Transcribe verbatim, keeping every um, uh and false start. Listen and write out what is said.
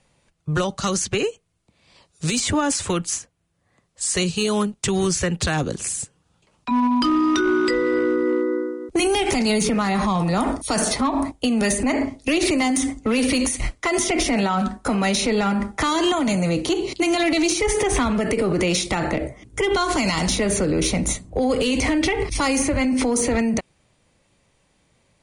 Block House Bay, Vishwas Foods, Sehion Tours and Travels. നിങ്ങൾക്ക് അനുയോജ്യമായ home loan, first home, investment, refinance, refix, construction loan, commercial loan, car loan എന്നിവയ്ക്ക് നിങ്ങളുടെ വിശ്വസ്ത സാമ്പത്തിക ഉപദേഷ്ടാക്കൾ കൃപ financial solutions. ഓ eight hundred five seven four seven